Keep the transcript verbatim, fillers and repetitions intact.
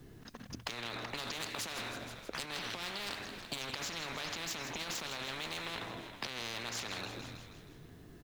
Que no, no tiene, o sea, en España y en casi ningún país tiene sentido salario mínimo eh, nacional.